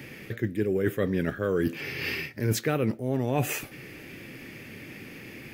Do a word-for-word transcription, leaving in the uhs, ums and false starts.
I could get away from you in a hurry. And it's got an on-off